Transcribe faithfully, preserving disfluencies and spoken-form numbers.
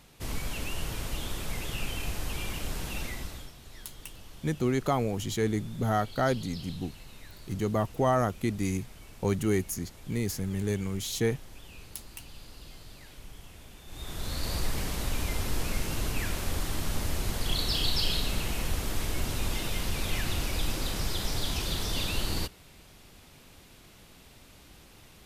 Nítorí káwọn òṣìṣẹ́ lè gba káàdì ìdìbò, ìjọba Kwara kéde ọjọ́ Ẹtì ní ìsinmi lẹ́nu iṣẹ́.